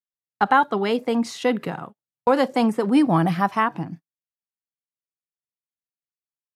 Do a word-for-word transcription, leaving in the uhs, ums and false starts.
about the way things should go or the things that we want to have happen.